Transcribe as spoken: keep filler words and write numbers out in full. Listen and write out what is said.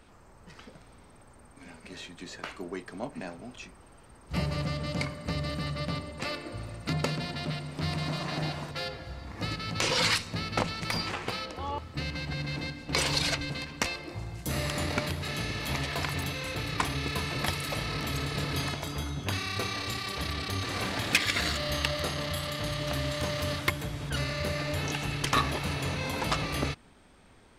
Well, I guess you just have to go wake him up now, won't you?